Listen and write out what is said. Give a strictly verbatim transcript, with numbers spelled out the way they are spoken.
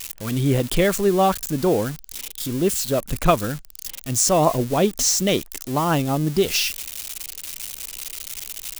When he had carefully locked the door, he lifted up the cover and saw a white snake lying on the dish.